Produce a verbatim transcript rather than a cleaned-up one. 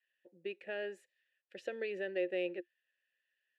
because for some reason they think